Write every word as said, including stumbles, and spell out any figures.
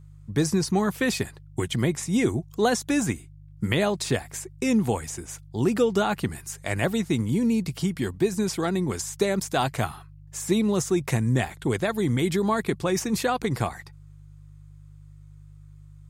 Business more efficient, which makes you less busy. Mail checks, invoices, legal documents, and everything you need to keep your business running with Stamps dot com. Seamlessly connect with every major marketplace and shopping cart.